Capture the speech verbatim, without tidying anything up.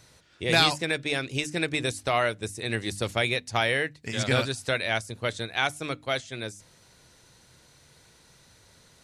Yeah, now, he's gonna be on. He's gonna be the star of this interview. So if I get tired, he's yeah. gonna just start asking questions. Ask them a question as